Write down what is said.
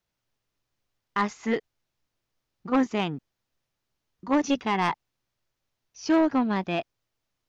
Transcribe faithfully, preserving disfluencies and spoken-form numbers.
明日、午前ごじから正午まで。